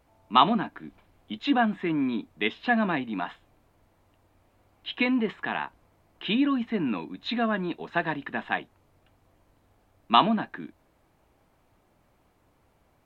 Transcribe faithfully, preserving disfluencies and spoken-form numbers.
まもなくいちばん線に列車が参ります。危険ですから黄色い線の内側にお下がりください。まもなく